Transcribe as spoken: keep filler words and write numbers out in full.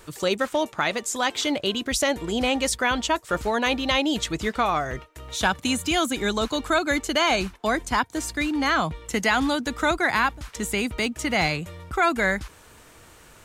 Flavorful Private Selection eighty percent Lean Angus Ground Chuck for four ninety-nine each with your card. Shop these deals at your local Kroger today, or tap the screen now to download the Kroger app to save big today. Kroger,